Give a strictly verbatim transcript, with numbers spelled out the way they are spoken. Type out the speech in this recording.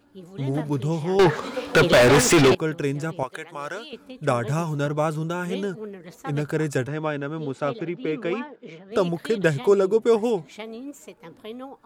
मूं ॿुधो हो त पेरिस जी लोकल ट्रेन जा पॉकेट मार ॾाढा हुनरबाज़ हूंदा आहिनि। इन करे जॾहिं मां इन में मुसाफ़िरी पे कई त मूंखे दहिको लॻो पियो हो।